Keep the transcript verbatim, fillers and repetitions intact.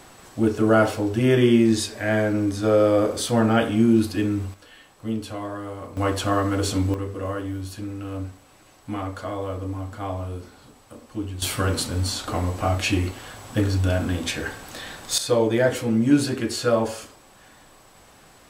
with the wrathful deities, and uh, so are not used in green Tara, white Tara, medicine Buddha, but are used in uh, Mahakala, the Mahakala pujas, for instance, Karma Pakshi, things of that nature. So the actual music itself